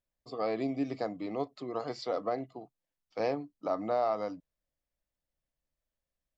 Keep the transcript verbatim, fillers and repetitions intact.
صغيرين دي اللي كان بينط ويروح يسرق بنك و- فاهم، لعبناها على ال...